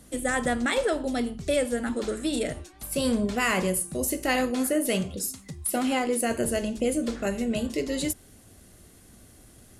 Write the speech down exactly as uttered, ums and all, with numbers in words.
realizada mais alguma limpeza na rodovia? Sim, várias. Vou citar alguns exemplos. São realizadas a limpeza do pavimento e dos